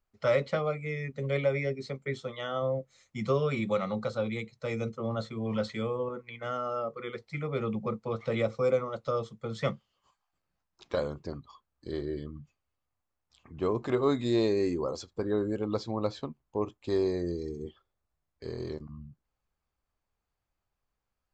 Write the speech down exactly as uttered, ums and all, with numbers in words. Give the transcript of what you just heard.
Está hecha para que tengáis la vida que siempre he soñado y todo, y bueno, nunca sabríais que estáis dentro de una simulación ni nada por el estilo, pero tu cuerpo estaría fuera en un estado de suspensión. Claro, entiendo. Eh, yo creo que igual aceptaría vivir en la simulación porque, eh,